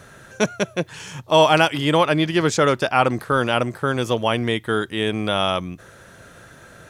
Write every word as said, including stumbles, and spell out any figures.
oh, and I, you know what? I need to give a shout out to Adam Kern. Adam Kern is a winemaker in um,